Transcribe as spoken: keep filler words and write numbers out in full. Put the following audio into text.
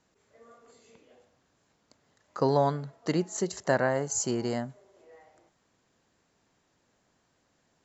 клон тридцать вторая серия